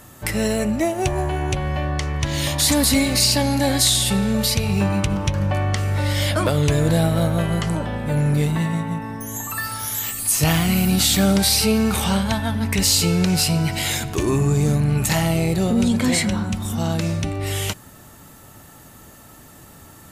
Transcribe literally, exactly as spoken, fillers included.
可能手机上的讯息保留到永远，在你手心画个星星，不用太多的话语。